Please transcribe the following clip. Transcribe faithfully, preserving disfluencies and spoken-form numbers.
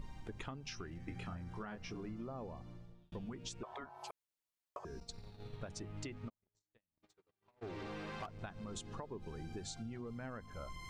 the country became gradually lower, from which the book that it did not extend to the pole, but that most probably this new America